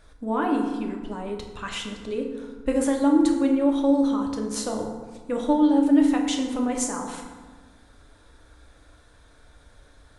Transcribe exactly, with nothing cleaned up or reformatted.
"Why," he replied passionately, "because I long to win your whole heart and soul, your whole love and affection for myself."